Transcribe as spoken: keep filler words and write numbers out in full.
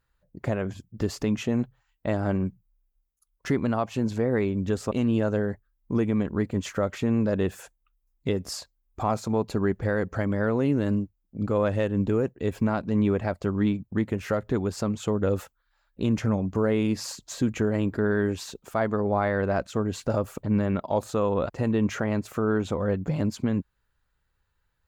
kind of distinction, and treatment options vary just like any other ligament reconstruction, that if it's possible to repair it primarily, then go ahead and do it. If not, then you would have to re- reconstruct it with some sort of internal brace, suture anchors, fiber wire, that sort of stuff, and then also tendon transfers or advancement.